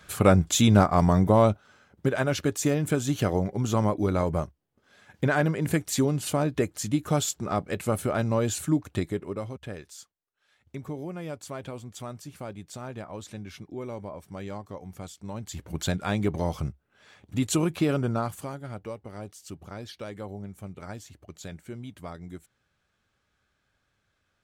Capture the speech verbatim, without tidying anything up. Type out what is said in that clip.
Francina Armengol, mit einer speziellen Versicherung um Sommerurlauber. In einem Infektionsfall deckt sie die Kosten ab, etwa für ein neues Flugticket oder Hotels. Im Corona-Jahr zweitausendzwanzig war die Zahl der ausländischen Urlauber auf Mallorca um fast neunzig Prozent eingebrochen. Die zurückkehrende Nachfrage hat dort bereits zu Preissteigerungen von dreißig Prozent für Mietwagen geführt.